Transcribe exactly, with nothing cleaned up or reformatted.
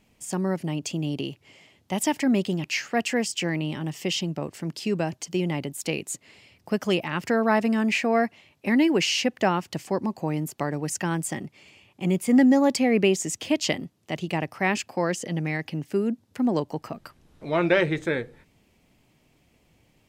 Summer of nineteen eighty. That's after making a treacherous journey on a fishing boat from Cuba to the United States. Quickly after arriving on shore, Ernay was shipped off to Fort McCoy in Sparta, Wisconsin. And it's in the military base's kitchen that he got a crash course in American food from a local cook. One day he said,